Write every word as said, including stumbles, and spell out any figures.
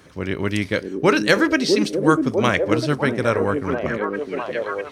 What do you, what do you get? What is, everybody seems to work with Mike. What does everybody get out of working with Mike?